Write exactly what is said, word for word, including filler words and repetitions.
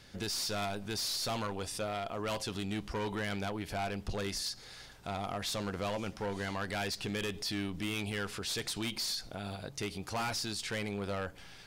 This, uh, this summer with uh, a relatively new program that we've had in place, uh, our summer development program, our guys committed to being here for six weeks, uh, taking classes, training with our